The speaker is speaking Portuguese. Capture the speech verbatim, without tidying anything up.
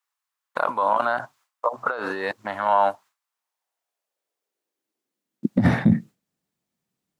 Tá bom, né? Foi um prazer, meu irmão.